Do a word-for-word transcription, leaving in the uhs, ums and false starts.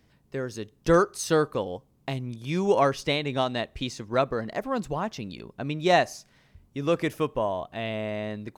There's a dirt circle, and you are standing on that piece of rubber, and everyone's watching you. I mean, yes, you look at football, and the